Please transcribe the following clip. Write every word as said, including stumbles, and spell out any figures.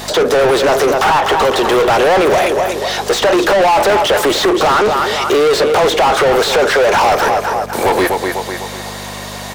There was nothing practical to do about it anyway. The study co-author, Jeffrey Suppan, is a postdoctoral researcher at Harvard. What we, what we, what we,